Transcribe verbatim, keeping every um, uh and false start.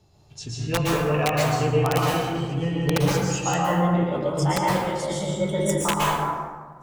Psychologie gehört zu den weiterhin vielen Lebensbeschreibungen über die Zeit der christlichen Mittelsphase.